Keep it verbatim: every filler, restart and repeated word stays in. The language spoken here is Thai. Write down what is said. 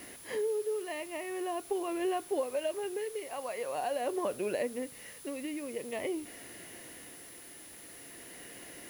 หนูดูแลไงเวลาป่วยเวลาป่วยเวลามันไม่มีอวัยวะแล้วหมอดูแลไงหนูจะอยู่ยังไง